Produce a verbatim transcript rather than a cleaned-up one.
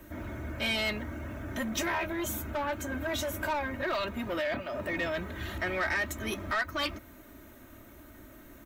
and the driver spots the Russia's car. There are a lot of people there. I don't know what they're doing. And we're at the ArcLight